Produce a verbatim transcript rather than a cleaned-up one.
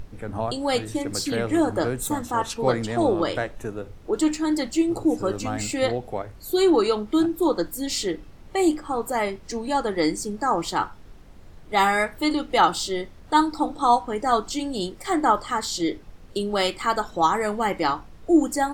因为天气热的散发出了臭味，我就穿着军裤和军靴，所以我用蹲坐的姿势背靠在主要的人行道上。然而菲利表示，当同袍回到军营看到他时，因为他的华人外表误将